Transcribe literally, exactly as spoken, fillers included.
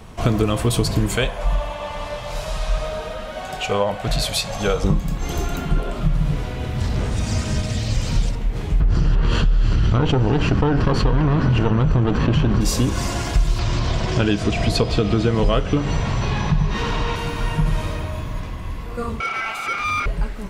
Prenne de l'info sur ce qu'il me fait. Je vais avoir un petit souci de gaz. Ouais, j'avouerai que je suis pas ultra serein là. Je vais remettre un batterie chez d'ici. Allez, il faut que je puisse sortir le deuxième oracle.